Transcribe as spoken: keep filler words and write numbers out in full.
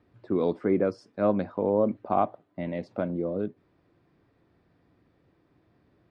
to Alfreda's El Mejor Pub en Español.